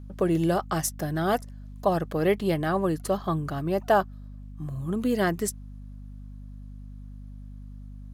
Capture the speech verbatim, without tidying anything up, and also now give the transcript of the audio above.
पडिल्लो आसतनाच कॉर्पोरेट येणावळीचो हंगाम येता म्हूण भिरांत दिसता.